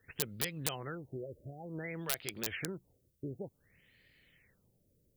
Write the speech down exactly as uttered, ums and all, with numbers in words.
It's a big donor. He has high name recognition. He's a